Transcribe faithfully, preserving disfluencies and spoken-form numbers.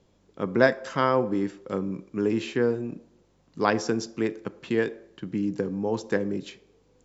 A black car with a Malaysian license plate appeared to be the most damaged